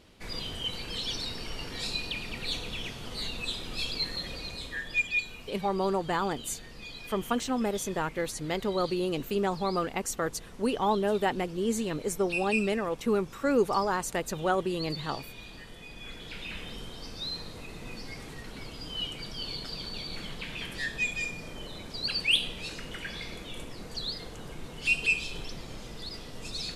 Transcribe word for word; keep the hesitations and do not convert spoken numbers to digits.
In hormonal balance. From functional medicine doctors to mental well-being and female hormone experts, we all know that magnesium is the one mineral to improve all aspects of well-being and health.